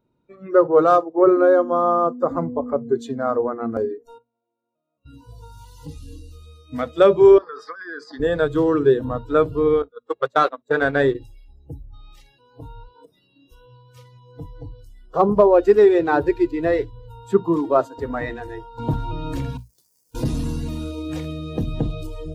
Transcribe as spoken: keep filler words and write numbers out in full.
د ګلاب ګل نه یمه ته هم په قد د چنار ونه نه یې. مطلب د زړه سینې نه جوړ دی، مطلب ته په چا غمجنه نه یې. غم به وجلې وې نازکې جینۍ، شکر وباسه چې مینه نه یې.